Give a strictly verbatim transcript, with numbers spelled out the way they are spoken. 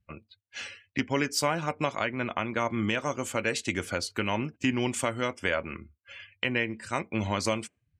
Die Polizei hat nach eigenen Angaben mehrere Verdächtige festgenommen, die nun verhört werden. In den Krankenhäusern